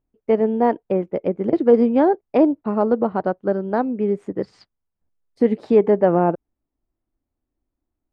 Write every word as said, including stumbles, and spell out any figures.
çiçeklerinden elde edilir ve dünyanın en pahalı baharatlarından birisidir. Türkiye'de de var.